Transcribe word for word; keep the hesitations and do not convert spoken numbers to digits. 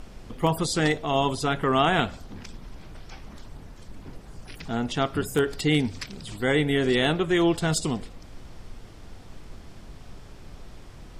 The prophecy of Zechariah and chapter thirteen. It's very near the end of the Old Testament.